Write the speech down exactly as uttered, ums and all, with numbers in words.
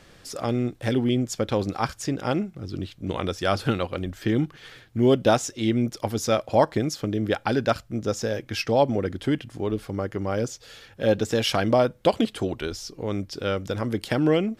an Halloween zweitausendachtzehn an, also nicht nur an das Jahr, sondern auch an den Film, nur dass eben Officer Hawkins, von dem wir alle dachten, dass er gestorben oder getötet wurde von Michael Myers, äh, dass er scheinbar doch nicht tot ist. Und äh, dann haben wir Cameron,